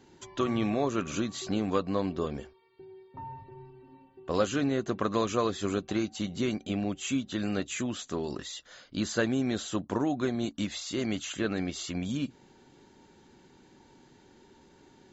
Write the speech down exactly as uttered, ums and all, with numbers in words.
кто не может жить с ним в одном доме. Положение это продолжалось уже третий день и мучительно чувствовалось и самими супругами, и всеми членами семьи,